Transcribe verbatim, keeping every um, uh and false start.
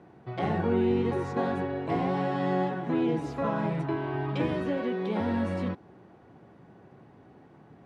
Every discuss, every is fight. Is it against you?